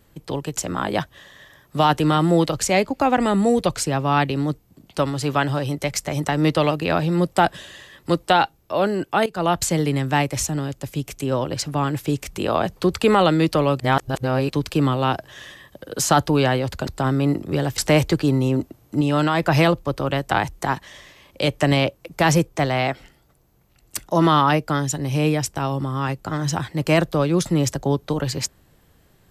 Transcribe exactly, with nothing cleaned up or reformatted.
tulkitsemaan ja vaatimaan muutoksia. Ei kukaan varmaan muutoksia vaadi tuommoisiin vanhoihin teksteihin tai mytologioihin, mutta, mutta on aika lapsellinen väite sanoa, että fiktio olisi vaan fiktio. Et tutkimalla mytologiaa, tutkimalla satuja, jotka on vielä tehtykin, niin, niin on aika helppo todeta, että, että ne käsittelee omaa aikaansa, ne heijastaa omaa aikaansa. Ne kertoo just niistä kulttuurisista